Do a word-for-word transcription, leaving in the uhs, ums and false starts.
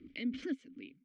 implicitly